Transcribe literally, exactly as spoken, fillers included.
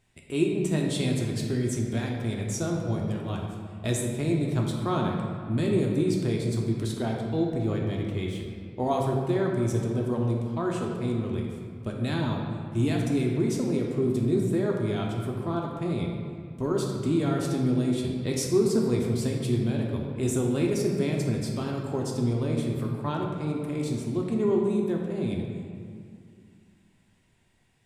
eight in ten chance of experiencing back pain at some point in their life. As the pain becomes chronic, many of these patients will be prescribed opioid medication or offered therapies that deliver only partial pain relief. But now, the F D A recently approved a new therapy option for chronic pain. Burst D R stimulation, exclusively from Saint Jude Medical, is the latest advancement in spinal cord stimulation for chronic pain patients looking to relieve their pain